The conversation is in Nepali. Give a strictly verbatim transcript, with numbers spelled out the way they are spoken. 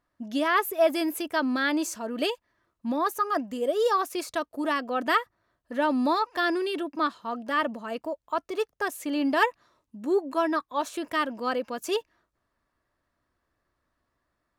ग्यास एजेन्सीका मानिसहरूले मसँग धेरै अशिष्ट कुरा गर्दा र म कानुनी रूपमा हकदार भएको अतिरिक्त सिलिन्डर बुक गर्न अस्वीकार गरेपछि